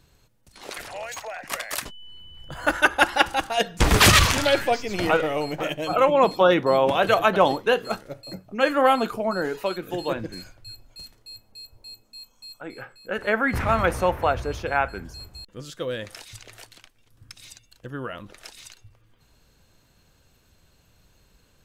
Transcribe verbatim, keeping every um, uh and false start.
You're my fucking hero, I, man. I, I don't want to play, bro. I don't. I don't. That, I'm not even around the corner. It fucking full blinds me. Like that, every time I self flash, that shit happens. Let's just go A. Every round.